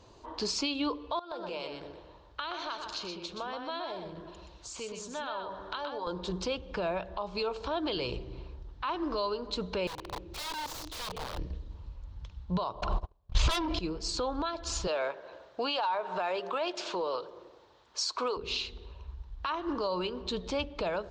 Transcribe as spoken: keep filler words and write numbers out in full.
to see you all again. I have changed my mind, since now I want to take care of your family. I'm going to pay Bob. Thank you so much, sir. We are very grateful. Scrooge. I'm going to take care of